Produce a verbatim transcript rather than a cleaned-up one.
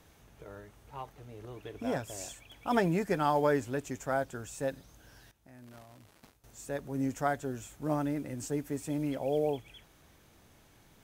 or talk to me a little bit about yes. that. Yes. I mean, you can always let your tractor sit and um, set when your tractor's running and see if it's any oil